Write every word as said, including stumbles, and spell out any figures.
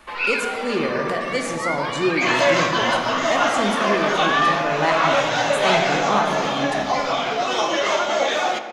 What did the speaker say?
It's clear that this is all Julia's doing. Ever since Julia came into her lab, things have been awfully intense.